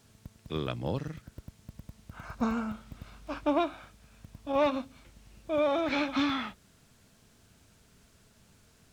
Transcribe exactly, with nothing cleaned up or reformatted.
L'amor? Ah, ah, ah, ah.